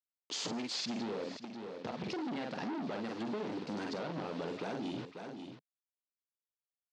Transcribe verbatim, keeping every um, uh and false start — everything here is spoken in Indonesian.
switch gitu ya. Tapi kan kenyataannya banyak juga yang di tengah jalan malah balik lagi.